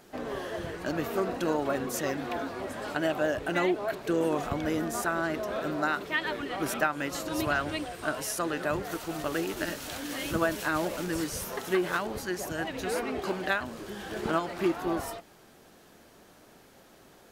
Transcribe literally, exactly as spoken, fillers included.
And my front door went in, and I have a, an oak door on the inside, and that was damaged as well. It was solid oak, I couldn't believe it. And I went out and there was three houses that had just come down, and all people's